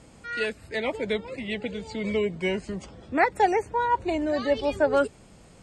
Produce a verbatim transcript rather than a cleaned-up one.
Yes, elle est en train de prier peut-être sur nos deux. Mais attends, laisse-moi appeler nos deux pour savoir.